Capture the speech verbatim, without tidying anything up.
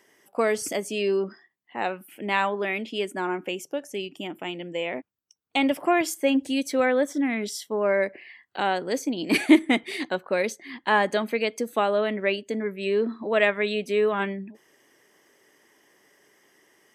Of course, as you have now learned, he is not on Facebook, so you can't find him there. And of course, thank you to our listeners for uh, listening, of course. Uh, don't forget to follow and rate and review whatever you do on